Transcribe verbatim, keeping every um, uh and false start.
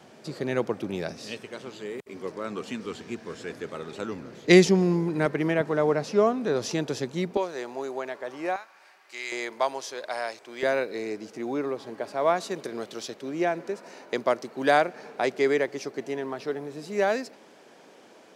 Y genera oportunidades. En este caso se incorporan doscientos equipos este, para los alumnos. Es una primera colaboración de doscientos equipos de muy buena calidad que vamos a estudiar, eh, distribuirlos en Casaballe entre nuestros estudiantes. En particular hay que ver aquellos que tienen mayores necesidades.